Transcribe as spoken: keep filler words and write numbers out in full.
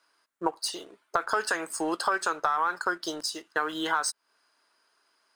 目前，特區政府推進大灣區建設有以下